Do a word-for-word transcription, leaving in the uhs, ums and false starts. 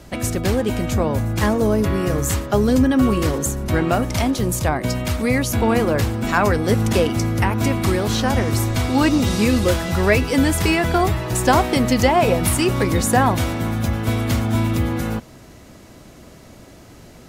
like stability control, alloy wheels, aluminum wheels, remote engine start, rear spoiler, power liftgate, active grille shutters. Wouldn't you look great in this vehicle? Stop in today and see for yourself.